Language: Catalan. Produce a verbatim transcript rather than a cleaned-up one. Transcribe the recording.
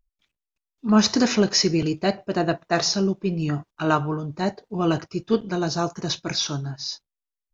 Mostra flexibilitat per adaptar-se a l'opinió, a la voluntat o a l'actitud de les altres persones.